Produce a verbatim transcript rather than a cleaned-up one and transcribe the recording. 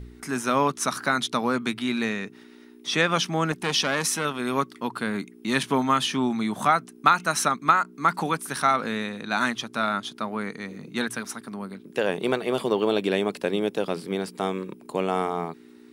לזהות שחקן שאתה רואה בגיל שבע, שמונה, תשע, עשר, ולראות, אוקיי, יש פה משהו מיוחד. מה אתה שם, מה, מה קורץ לך אה, לעין שאתה, שאתה רואה אה, ילד צריך לשחק כדורגל? תראה, אם, אם אנחנו מדברים על הגילאים הקטנים יותר, אז מן הסתם כל, ה,